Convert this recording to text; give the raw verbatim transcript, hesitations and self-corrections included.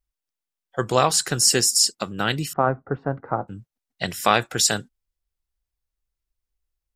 Her blouse consists of ninety-five percent cotton and five percent